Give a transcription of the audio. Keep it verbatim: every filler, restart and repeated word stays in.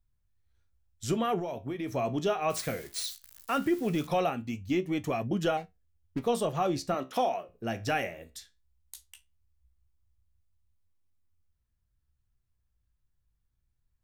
Zuma Rock wey dey for Abuja outskirts, and people dey call am the gateway to Abuja because of how e stand tall like giant.